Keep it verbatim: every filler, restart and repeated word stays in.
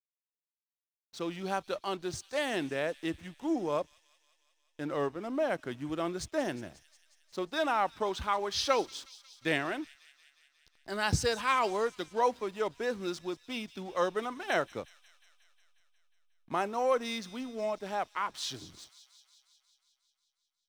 So you have to understand that if you grew up in urban America, you would understand that. So then I approached Howard Schultz, Darren, and I said, Howard, the growth of your business would be through urban America. Minorities, we want to have options.